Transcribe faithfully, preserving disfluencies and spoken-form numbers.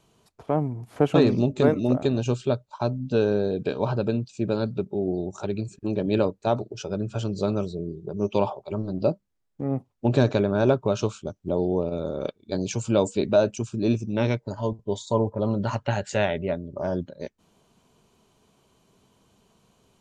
فاهم طيب فاشن ممكن ترند. ممكن نشوف لك حد، ب- واحدة بنت، في بنات بيبقوا خارجين فنون جميلة وبتاع، بيبقوا شغالين فاشن ديزاينرز بيعملوا طرح وكلام من ده. مم. ممكن اكلمها لك واشوف لك لو يعني، شوف لو في بقى، تشوف ايه اللي في دماغك ونحاول توصله وكلام من ده، حتى هتساعد يعني بقى